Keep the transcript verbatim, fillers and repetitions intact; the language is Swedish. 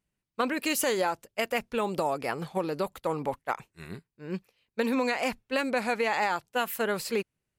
Man brukar ju säga att ett äpple om dagen håller doktorn borta. Mm. Mm. Men hur många äpplen behöver jag äta för att slippa